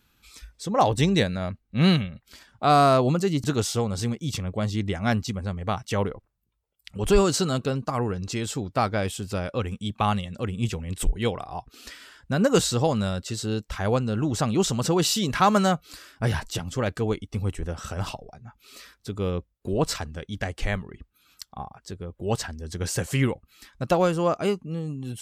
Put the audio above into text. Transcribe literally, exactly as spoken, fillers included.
什么老经典呢？嗯，呃，我们这集这个时候呢，是因为疫情的关系，两岸基本上没办法交流。我最后一次呢跟大陆人接触，大概是在二零一八年、二零一九年左右了啊。那那个时候呢，其实台湾的路上有什么车会吸引他们呢？哎呀，讲出来各位一定会觉得很好玩啊。这个国产的一代 Camry。啊，这个国产的这个 Cefiro， 那大家会说，哎，嗯，